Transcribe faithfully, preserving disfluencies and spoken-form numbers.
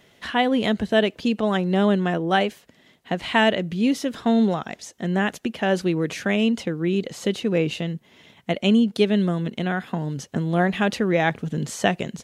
Highly empathetic people I know in my life have had abusive home lives, and that's because we were trained to read a situation at any given moment in our homes and learn how to react within seconds